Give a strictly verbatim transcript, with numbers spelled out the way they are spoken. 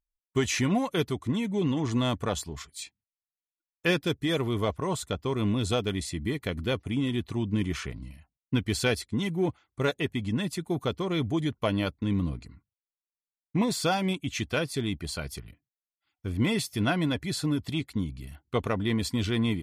Почему эту книгу нужно прослушать? Это первый вопрос, который мы задали себе, когда приняли трудное решение — написать книгу про эпигенетику, которая будет понятной многим. Мы сами и читатели, и писатели. Вместе нами написаны три книги по проблеме снижения